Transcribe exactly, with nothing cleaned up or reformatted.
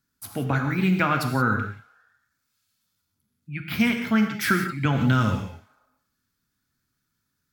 by reading God's word. You can't cling to truth you don't know.